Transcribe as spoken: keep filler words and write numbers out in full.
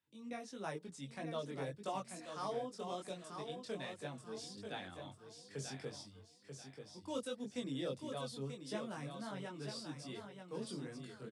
应该是来不及看到这个 Dogs How to Log Onto the Internet 这样子的时代啊，可惜可惜可惜可惜。不过这部片里也有提到说，将来那样的世界，狗主人可